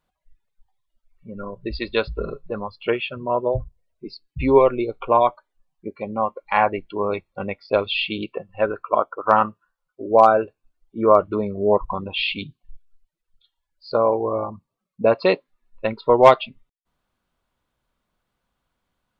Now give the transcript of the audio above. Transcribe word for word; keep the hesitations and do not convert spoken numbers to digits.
You know, this is just a demonstration model. It's purely a clock. You cannot add it to a, an Excel sheet and have the clock run while you are doing work on the sheet. So um, that's it. Thanks for watching.